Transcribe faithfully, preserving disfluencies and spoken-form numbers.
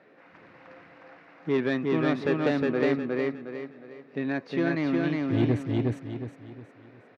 Il ventuno settembre le Nazioni Unite